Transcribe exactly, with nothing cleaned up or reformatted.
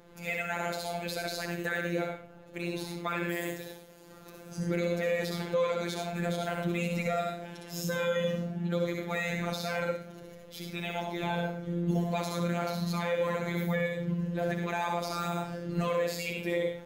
tiene una razón de ser sanitaria, principalmente. Pero ustedes son todo lo que son de la zona turística, saben lo que puede pasar si tenemos que dar un paso atrás. Sabemos lo que fue la temporada pasada, no resiste